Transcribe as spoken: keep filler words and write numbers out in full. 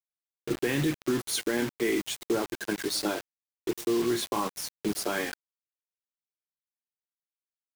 The bandit groups rampage throughout the countryside, with little response from Siam.